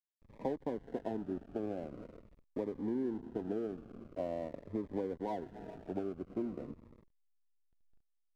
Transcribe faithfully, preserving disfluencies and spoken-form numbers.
help us to understand what it means to live uh, his way of life, the way of the kingdom.